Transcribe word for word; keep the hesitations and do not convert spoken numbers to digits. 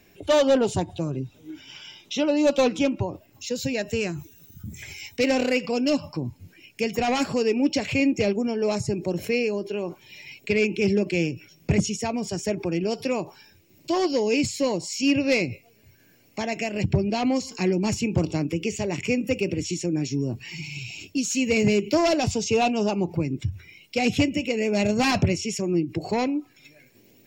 todos los actores. Yo lo digo todo el tiempo, yo soy atea, pero reconozco que el trabajo de mucha gente, algunos lo hacen por fe, otros creen que es lo que precisamos hacer por el otro, todo eso sirve para que respondamos a lo más importante, que es a la gente que precisa una ayuda. Y si desde toda la sociedad nos damos cuenta que hay gente que de verdad precisa un empujón,